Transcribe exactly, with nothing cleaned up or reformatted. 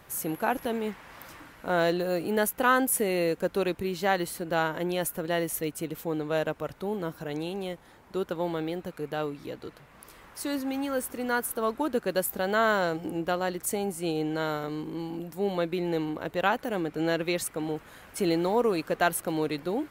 с сим-картами. Иностранцы, которые приезжали сюда, они оставляли свои телефоны в аэропорту на хранение до того момента, когда уедут. Все изменилось с две тысячи тринадцатого года, когда страна дала лицензии на двум мобильным операторам, это норвежскому Теленору и катарскому Риду.